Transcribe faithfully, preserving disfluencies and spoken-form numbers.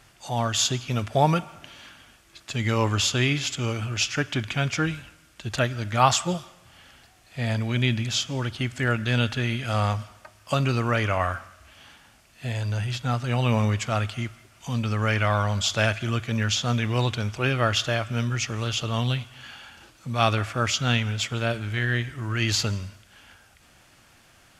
are seeking appointment to go overseas to a restricted country to take the gospel, and we need to sort of keep their identity uh, under the radar. And uh, he's not the only one we try to keep under the radar on staff. You look in your Sunday bulletin, three of our staff members are listed only by their first name, and it's for that very reason.